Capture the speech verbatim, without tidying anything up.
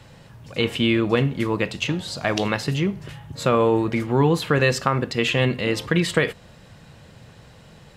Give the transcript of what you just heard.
If you win, you will get to choose. I will message you. So the rules for this competition is pretty straightforward.